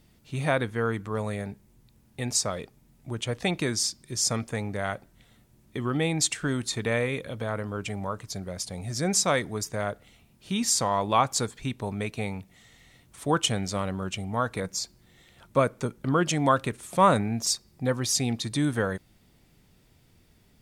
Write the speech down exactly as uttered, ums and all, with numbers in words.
he had a very brilliant insight, which I think is is something that it remains true today about emerging markets investing. His insight was that he saw lots of people making fortunes on emerging markets, but the emerging market funds never seemed to do very well.